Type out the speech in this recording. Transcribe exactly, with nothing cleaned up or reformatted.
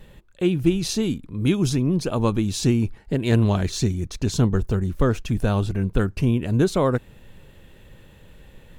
A V C, Musings of a V C in N Y C. It's December thirty-first, two thousand thirteen, and this article